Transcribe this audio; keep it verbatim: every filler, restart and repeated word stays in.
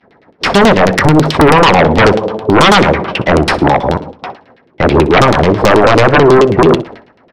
Canada tends to lie both large and small, and we rise on whatever we do.